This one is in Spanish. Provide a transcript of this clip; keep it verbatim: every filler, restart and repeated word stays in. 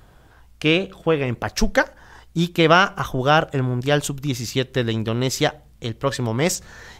que juega en Pachuca y que va a jugar el Mundial sub diecisiete de Indonesia el próximo mes